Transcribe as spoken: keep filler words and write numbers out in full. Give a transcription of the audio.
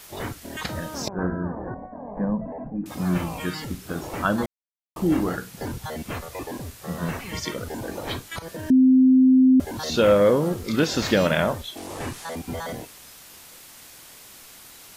Yes, so don't hate me just because I'm a cooler. Mm-hmm. You see what I mean there, so, this is going out.